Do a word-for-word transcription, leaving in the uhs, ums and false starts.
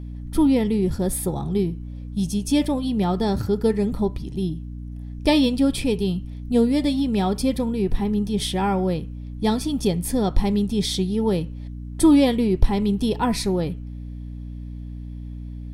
住院率和死亡率，以及接种疫苗的合格人口比例。该研究确定，纽约的疫苗接种率排名第十二位，阳性检测排名第十一位，住院率排名第二十位。